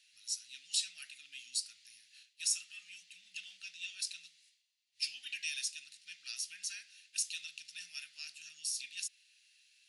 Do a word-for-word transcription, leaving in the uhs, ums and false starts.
ये मोस्टली हम आर्टिकल में यूज करते हैं। ये सर्कुलर व्यू क्यों जीनोम का दिया हुआ है, इसके अंदर जो भी डिटेल है, इसके अंदर कितने प्लाज्मिड्स हैं, इसके अंदर कितने हमारे पास जो है वो सीडीएस